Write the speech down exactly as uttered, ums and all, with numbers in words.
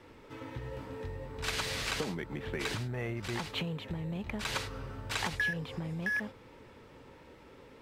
Don't make me say it. Maybe. I've changed my makeup. I've changed my makeup.